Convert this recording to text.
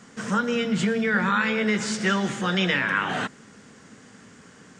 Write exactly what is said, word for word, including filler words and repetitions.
Funny in junior high, and it's still funny now.